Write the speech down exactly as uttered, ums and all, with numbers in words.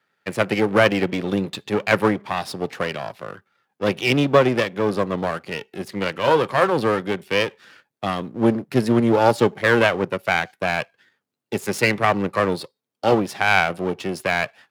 Fans have to get ready to be linked to every possible trade offer. Like anybody that goes on the market, it's gonna be like, oh, the Cardinals are a good fit. Um, when because when you also pair that with the fact that it's the same problem the Cardinals always have, which is that